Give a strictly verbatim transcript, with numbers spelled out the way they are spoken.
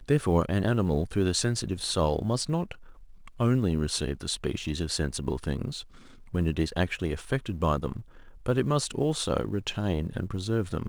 Therefore, an animal through the sensitive soul must not only receive the species of sensible things when it is actually affected by them, but it must also retain and preserve them.